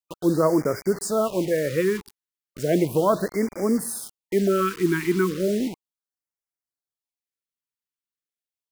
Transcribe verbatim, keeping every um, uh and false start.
unser Unterstützer und er hält seine Worte in uns immer in Erinnerung.